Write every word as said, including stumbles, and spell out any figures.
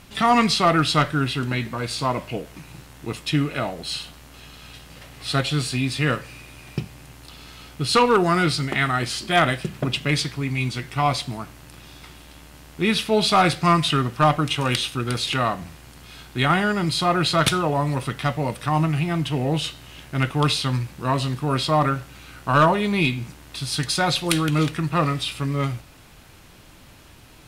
Common solder suckers are made by Sodapult with two L's, such as these here. The silver one is an anti-static, which basically means it costs more. These full-size pumps are the proper choice for this job. The iron and solder sucker, along with a couple of common hand tools, and of course some rosin core solder, are all you need to successfully remove components from the